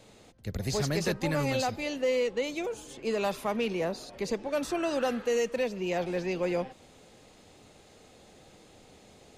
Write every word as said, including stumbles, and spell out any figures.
Que precisamente pues que se tienen pongan un en la piel de, de ellos y de las familias, que se pongan solo durante de tres días, les digo yo.